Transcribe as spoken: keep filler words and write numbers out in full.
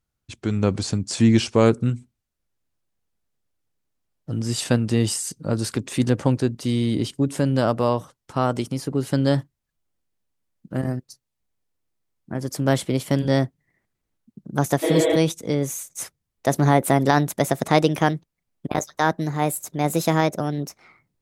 Ich bin da ein bisschen zwiegespalten. An sich fände ich, also es gibt viele Punkte, die ich gut finde, aber auch ein paar, die ich nicht so gut finde. Ähm, also zum Beispiel, ich finde, was dafür spricht, ist, dass man halt sein Land besser verteidigen kann. Mehr Soldaten heißt mehr Sicherheit und